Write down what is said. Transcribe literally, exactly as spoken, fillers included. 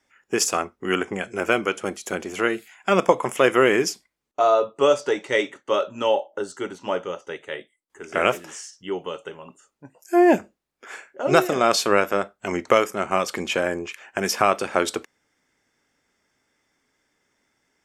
This time we were looking at November twenty twenty-three, and the popcorn flavour is... Uh, birthday cake, but not as good as my birthday cake, because it enough. is your birthday month. Oh, yeah. Oh, Nothing yeah. lasts forever, and we both know hearts can change, and it's hard to host a